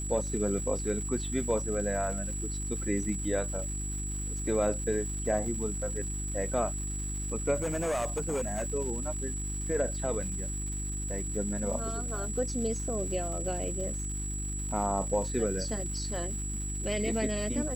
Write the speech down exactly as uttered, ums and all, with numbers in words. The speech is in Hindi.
पॉसिबल है, पॉसिबल, कुछ भी पॉसिबल है यार, मैंने कुछ तो क्रेजी किया था। उसके बाद फिर क्या ही बोलता, फिर फेंका। उसका फिर मैंने वापस से बनाया तो वो ना फिर फिर अच्छा बन गया। लाइक जब मैंने वापस से हाँ हाँ, बनाया। कुछ मिस हो गया होगा आई गेस। हाँ पॉसिबल है। अच्छा अच्छा, मैंने क्योंकि बनाया था, ठीक।